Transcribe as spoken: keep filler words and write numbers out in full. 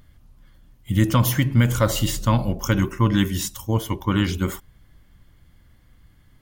Il est ensuite maître assistant auprès de Claude Lévi-Strauss au Collège de France.